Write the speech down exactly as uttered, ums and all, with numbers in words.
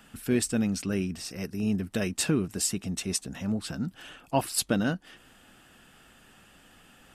first innings lead at the end of day two of the second test in Hamilton. Off spinner